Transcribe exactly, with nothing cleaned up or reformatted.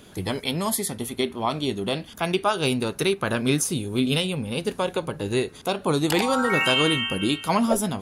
இடம் என் ஓ C certificate வாங்கியதுடன் கண்டிப்பாக இந்த திரைப்படம் எல் சி யூவில் இணையும் என எதிர்பார்க்கப்பட்டது. தற்பொழுது வெளிவந்துள்ள தகவலின்படி கமல்ஹாசன்